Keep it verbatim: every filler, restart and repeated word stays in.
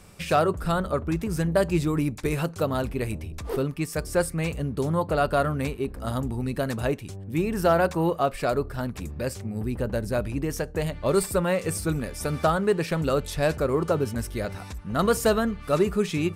शाहरुख खान और प्रीति जिंटा की जोड़ी बेहद कमाल की रही थी। फिल्म की सक्सेस में इन दोनों कलाकारों ने एक अहम भूमिका निभाई थी। वीर ज़ारा को आप शाहरुख खान की बेस्ट मूवी का दर्जा भी दे सकते हैं और उस समय इस फिल्म ने संतानवे दशमलव छह करोड़ का बिजनेस किया था। नंबर सेवन, कभी खुशी